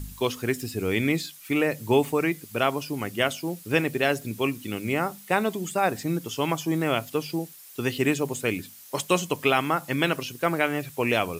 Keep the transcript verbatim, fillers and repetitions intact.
χρήστης ηρωίνης, φίλε, go for it, μπράβο σου, μαγιά σου, δεν επηρεάζει την υπόλοιπη κοινωνία, κάνε ό,τι γουστάρεις. Είναι το σώμα σου, είναι ο εαυτός σου, το διαχειρίζεσαι όπως θέλεις. Ωστόσο, το κλάμα, εμένα προσωπικά με κάνει να νιώθω πολύ άβολα.